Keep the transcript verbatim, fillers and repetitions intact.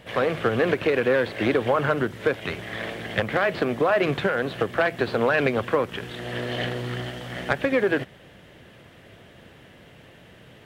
plane for an indicated airspeed of one hundred fifty and tried some gliding turns for practice and landing approaches. I figured it'd